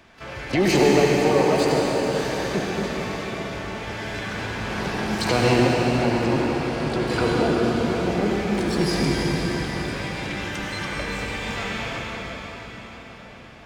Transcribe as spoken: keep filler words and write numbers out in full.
Usually right before a restaurant. Got in. Go back.